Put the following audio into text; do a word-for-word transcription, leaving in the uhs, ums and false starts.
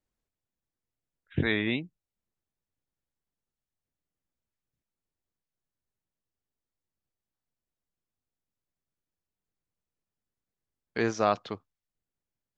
Sim. Exato.